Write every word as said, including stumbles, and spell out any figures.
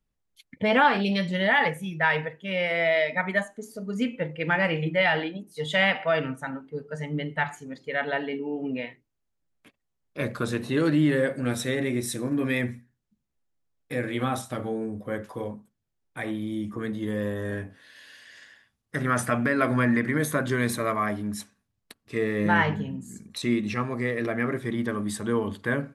Però in linea generale sì, dai, perché capita spesso così perché magari l'idea all'inizio c'è, poi non sanno più che cosa inventarsi per tirarla alle lunghe. Ecco, se ti devo dire una serie che secondo me è rimasta comunque, ecco, ai, come dire, è rimasta bella come le prime stagioni è stata Vikings, che Vikings. mh, sì, diciamo che è la mia preferita, l'ho vista due volte.